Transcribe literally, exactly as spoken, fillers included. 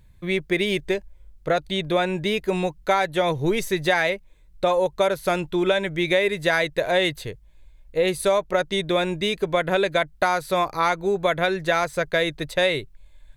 विपरीत, प्रतिद्वंद्वीक मुक्का जँ हुसि जाय तऽ ओकर सन्तुलन बिगड़ि जाइत अछि, एहिसँ प्रतिद्वंद्वीक बढ़ल गट्टासँ आगू बढ़ल जा सकैत छै।